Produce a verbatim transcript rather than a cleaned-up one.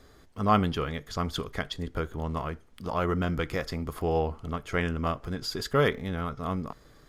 and I'm enjoying it because I'm sort of catching these Pokemon that I that I remember getting before and like training them up, and it's it's great. You know, I'm